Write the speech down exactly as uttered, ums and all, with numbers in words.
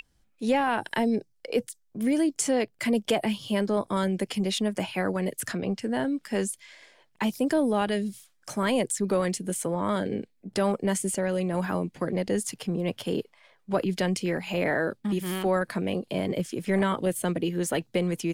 Yeah, I'm. It's really to kind of get a handle on the condition of the hair when it's coming to them, because I think a lot of clients who go into the salon don't necessarily know how important it is to communicate what you've done to your hair mm-hmm. before coming in. If if you're not with somebody who's like been with you